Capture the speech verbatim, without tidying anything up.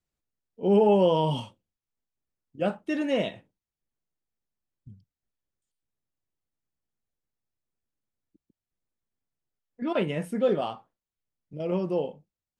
おー、やってるね。すごいね、すごいわ。なるほど。